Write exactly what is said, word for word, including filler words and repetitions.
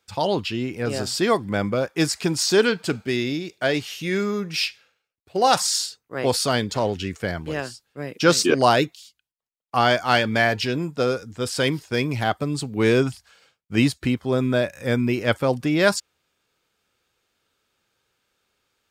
Scientology as yeah. a Sea Org member is considered to be a huge plus right. for Scientology families. Yeah, right. Just right. like I, I imagine the the same thing happens with these people in the in the F L D S.